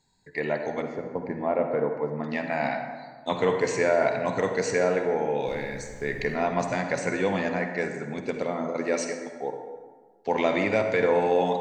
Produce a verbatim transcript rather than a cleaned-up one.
que la conversación continuara, pero pues mañana no creo que sea, no creo que sea algo este, que nada más tenga que hacer yo. Mañana hay que desde muy temprano andar ya haciendo por, por la vida, pero